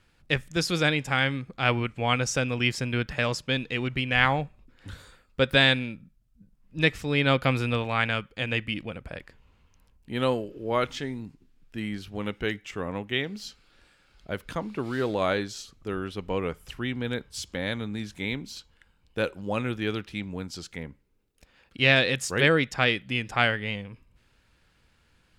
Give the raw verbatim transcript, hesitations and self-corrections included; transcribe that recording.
If this was any time I would want to send the Leafs into a tailspin, it would be now. But then Nick Foligno comes into the lineup and they beat Winnipeg. You know, watching these Winnipeg-Toronto games, I've come to realize there's about a three-minute span in these games that one or the other team wins this game. Yeah, it's right? very tight the entire game.